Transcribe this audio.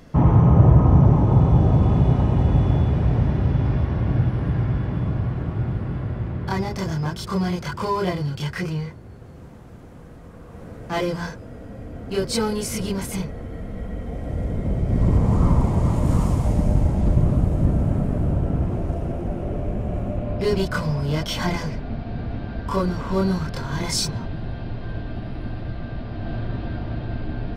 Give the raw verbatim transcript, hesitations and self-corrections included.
あなたが巻き込まれたコーラルの逆流、あれは予兆に過ぎません。ルビコンを焼き払うこの炎と嵐の